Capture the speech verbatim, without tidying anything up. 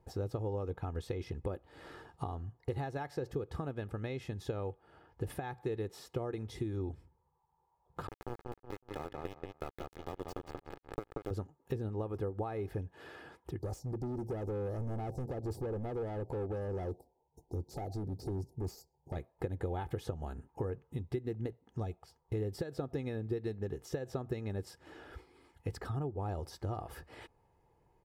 So that's a whole other conversation. But um, it has access to a ton of information. So the fact that it's starting to doesn't isn't in love with their wife and they're destined to be together. And then I think I just read another article where like the ChatGPT was like going to go after someone, or it, it didn't admit, like it had said something and it didn't admit it said something, and it's it's kind of wild stuff.